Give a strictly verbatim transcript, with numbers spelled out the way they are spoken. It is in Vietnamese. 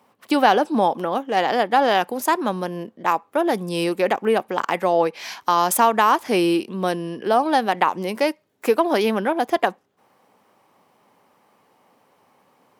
chưa vào lớp một nữa là đã là đó là cuốn sách mà mình đọc rất là nhiều, kiểu đọc đi đọc lại rồi. Ờ, sau đó thì mình lớn lên và đọc những cái kiểu có một thời gian mình rất là thích đọc